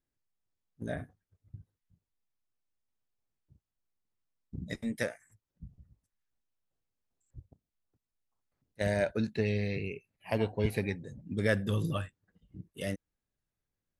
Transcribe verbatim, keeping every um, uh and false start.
لا، انت آه، قلت حاجة كويسة جدا بجد والله. يعني